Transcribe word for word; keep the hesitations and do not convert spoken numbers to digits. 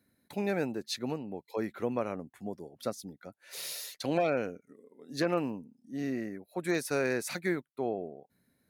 통념이었는데 지금은 뭐 거의 그런 말 하는 부모도 없지 않습니까? 정말 이제는 이 호주에서의 사교육도